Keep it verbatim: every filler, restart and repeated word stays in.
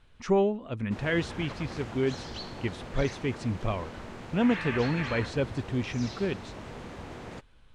Control of an entire species of goods gives price-fixing power, limited only by substitution of goods.